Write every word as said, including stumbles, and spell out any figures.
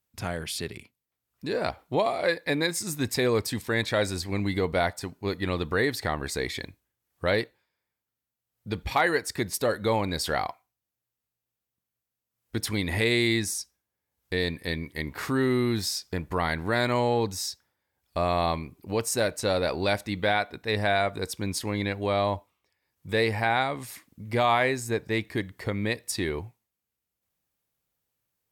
entire city. Yeah. Well, and this is the tale of two franchises when we go back to, you know, the Braves conversation, right? The Pirates could start going this route between Hayes and and and Cruz and Brian Reynolds. Um, what's that uh, that lefty bat that they have that's been swinging it well? They have guys that they could commit to